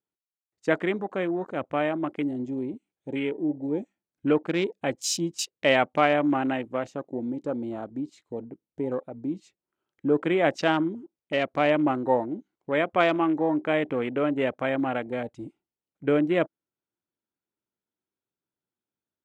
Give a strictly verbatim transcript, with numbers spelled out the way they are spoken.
Chak riembo ka iwuok e apaya ma Kinyanjui, rie ugwe, lokri achich e apaya ma Naivasha kuom mita mia abich kod pero abich, lokri acham e apaya ma Ngong', we apaya ma Ngong' kae to idonj e apaya ma Ragati, donj e